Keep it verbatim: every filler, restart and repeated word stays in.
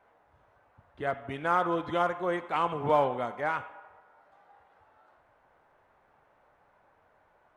क्या बिना रोजगार को एक काम हुआ होगा क्या?